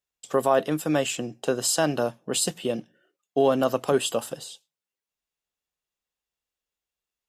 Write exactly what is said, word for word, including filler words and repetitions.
provide information to the sender, recipient, or another post office.